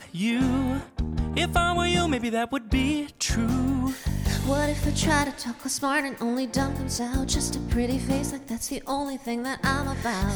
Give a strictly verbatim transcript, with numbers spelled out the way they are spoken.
You, if I were you, maybe that would be true. What if I try to talk all smart and only dumb comes out? Just a pretty face, like that's the only thing that I'm about.